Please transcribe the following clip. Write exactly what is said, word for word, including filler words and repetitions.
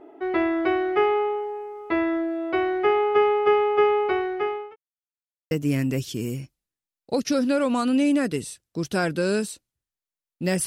deyəndə ki, o köhnə romanı neynədiniz? Qurtardınız? Nə